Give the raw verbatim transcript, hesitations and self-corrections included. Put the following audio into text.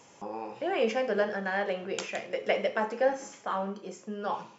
then when you try to learn another language right that like that particular sound is not